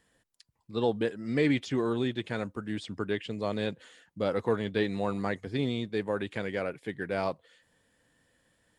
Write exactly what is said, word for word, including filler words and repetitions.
A little bit, maybe too early to kind of produce some predictions on it, but according to Dayton Moore and Mike Matheny, they've already kind of got it figured out.